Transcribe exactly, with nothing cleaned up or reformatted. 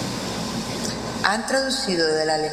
Han traducido del alemán